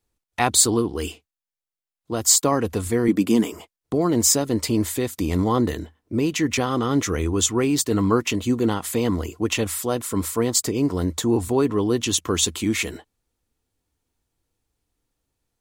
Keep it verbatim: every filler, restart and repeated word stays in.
Absolutely. Let's start at the very beginning. Born in seventeen fifty in London, Major John André was raised in a merchant Huguenot family which had fled from France to England to avoid religious persecution.